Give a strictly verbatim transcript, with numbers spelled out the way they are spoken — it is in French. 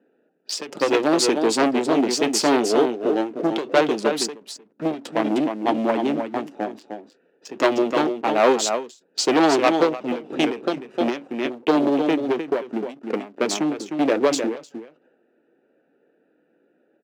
Cette redevance est aux environs de sept cents euros pour un coût total des obsèques plus de trois mille en moyenne en France. C'est un montant à la hausse. Selon un rapport du prix des pompes funèbres, dont montait deux fois plus vite que l'inflation depuis la loi Sueur.